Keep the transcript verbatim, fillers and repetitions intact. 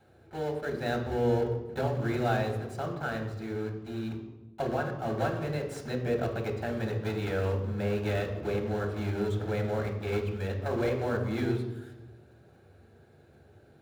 People, for example, don't realize that sometimes, dude, the a one a one minute snippet of like a ten minute video may get way more views or way more engagement or way more views